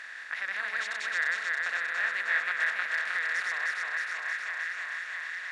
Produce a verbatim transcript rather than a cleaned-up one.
I have no wish to serve, but I would gladly bear mother hate.